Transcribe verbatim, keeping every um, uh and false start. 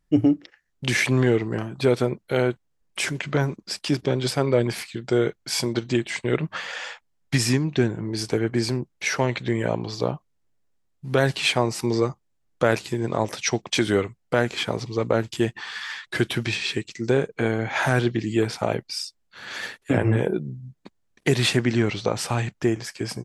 Hı hı. Düşünmüyorum ya. Zaten e, çünkü ben ki bence sen de aynı fikirdesindir diye düşünüyorum. Bizim dönemimizde ve bizim şu anki dünyamızda belki şansımıza, belki'nin altı çok çiziyorum. Belki şansımıza, belki kötü bir şekilde e, her bilgiye sahibiz. Hı hı. Yani erişebiliyoruz, daha sahip değiliz